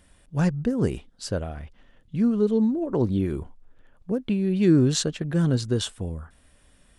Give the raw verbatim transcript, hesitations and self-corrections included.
"Why, Billy," said I, "you little mortal, you! What do you use such a gun as this for?"